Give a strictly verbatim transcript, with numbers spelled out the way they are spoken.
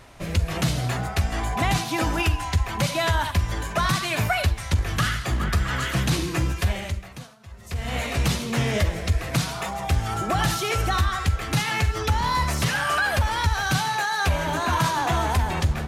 Make you weak, make your body free. You can't contain it. What she's got.